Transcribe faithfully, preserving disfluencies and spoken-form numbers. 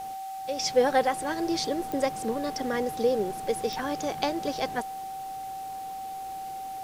Ich schwöre, das waren die schlimmsten sechs Monate meines Lebens, bis ich heute endlich etwas